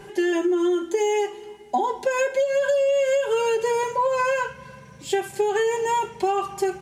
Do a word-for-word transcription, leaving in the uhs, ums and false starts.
Demandez, on peut bien rire de moi, je ferai n'importe quoi.